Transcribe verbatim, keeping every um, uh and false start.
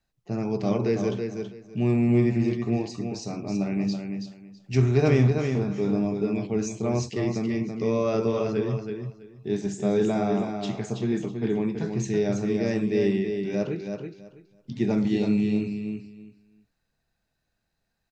tan agotador, debe ser muy, muy, muy difícil como, como pues, an- andar en eso. Yo creo que también, por ejemplo, de las de las mejores tramas que hay también toda, toda la serie es esta de la chica, esta peli, peli bonita que se hace amiga de, de, de Darryl y que también